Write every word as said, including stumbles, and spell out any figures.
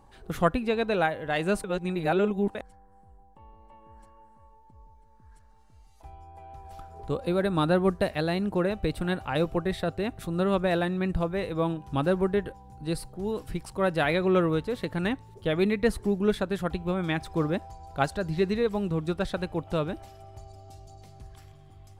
তো সঠিক জায়গাতে রাইজার্স তিনি গ্যালোল গ্রুপে। তো এবারে মাদারবোর্ডটা অ্যালাইন করে পেছনের আইও পোর্টের সাথে সুন্দরভাবে অ্যালাইনমেন্ট হবে এবং মাদারবোর্ডের যে স্ক্রু ফিক্স করা জায়গাগুলো রয়েছে সেখানে ক্যাবিনেটের স্ক্রুগুলোর সাথে সঠিকভাবে ম্যাচ করবে। কাজটা ধীরে ধীরে এবং ধৈর্যতার সাথে করতে হবে।